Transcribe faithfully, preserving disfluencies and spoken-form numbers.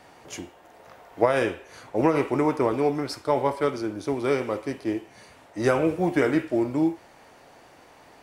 Ouais, on m'a répondu votre témoignage, même quand on va faire des émissions, vous avez remarqué qu'il y a un coup de aller pour nous.